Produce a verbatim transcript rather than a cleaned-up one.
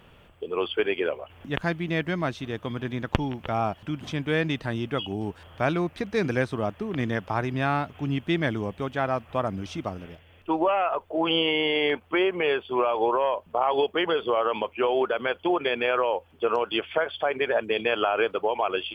ကျွန်တော်တို့ဆွေးနွေးကြတာပါရခိုင်ပြည်နယ်အတွင်းမှာရှိတဲ့ community တစ်ခုကတူချင်းတွဲနေထိုင်ရေးအတွက်ကိုဘယ်လိုဖြစ်တဲ့တယ်လဲဆိုတာသူ့အနေနဲ့ဘာတွေများအကူအညီပေးမယ်လို့ပြောကြားသွားတာမျိုးရှိပါသလဲဗျသူကအကူအညီပေးမယ်ဆိုတာကိုတော့ဘာကိုပေးမယ်ဆိုတာတော့မပြောဘူးဒါပေမဲ့သူ့အနေနဲ့တော့ကျွန်တော်ဒီ fact finding အနေနဲ့လာတဲ့သဘောမှလည်းရှိ